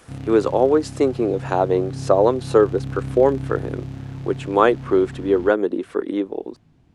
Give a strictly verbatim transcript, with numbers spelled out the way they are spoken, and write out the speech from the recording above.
He was always thinking of having solemn service performed for him, which might prove to be a remedy for evils.